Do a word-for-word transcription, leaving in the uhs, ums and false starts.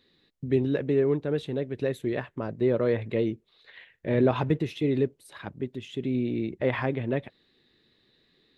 بنلا... ب... وانت ماشي هناك بتلاقي سياح معدية رايح جاي. آه، لو حبيت تشتري لبس، حبيت تشتري اي حاجة هناك،